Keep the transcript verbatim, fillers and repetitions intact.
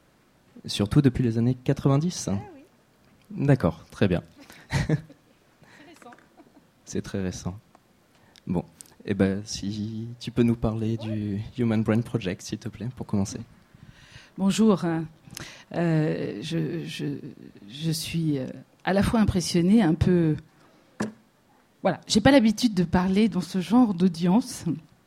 Surtout depuis les années quatre-vingt-dix. Ah, oui. D'accord, très bien. C'est récent. C'est très récent. Bon, eh ben, si tu peux nous parler du Human Brain Project, s'il te plaît, pour commencer. Bonjour. Euh, je, je, je suis à la fois impressionnée, un peu... Voilà, j'ai pas l'habitude de parler dans ce genre d'audience.